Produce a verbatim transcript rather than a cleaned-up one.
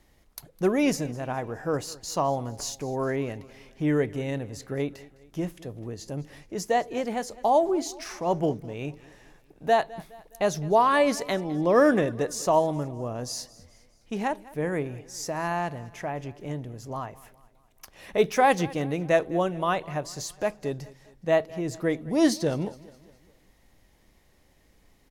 The reason that I rehearse Solomon's story and hear again of his great gift of wisdom is that it has always troubled me that as wise and learned that Solomon was, he had a very sad and tragic end to his life. A tragic ending that one might have suspected that his great wisdom